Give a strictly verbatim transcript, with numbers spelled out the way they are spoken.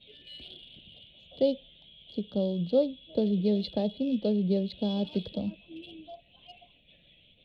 Tactical Joy, тоже девочка. Афина, тоже девочка. А ты кто?